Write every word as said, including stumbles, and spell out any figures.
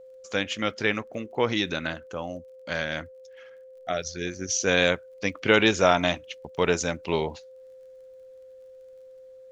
bastante meu treino com corrida, né? Então, é, às vezes é, tem que priorizar, né? Tipo, por exemplo,